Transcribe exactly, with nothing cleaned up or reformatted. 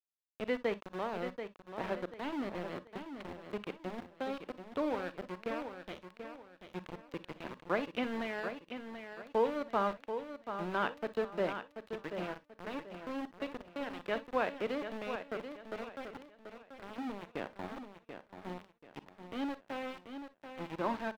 It is a glove that has a magnet in it. Stick it inside the door of the gas tank. You can stick your hand right in there, right in there, pull the pump, pull the pump, not touch a thing. Not touch a thing. Nice, clean, thick as can. And guess what? It is made for you get home. Sanitize, and you don't have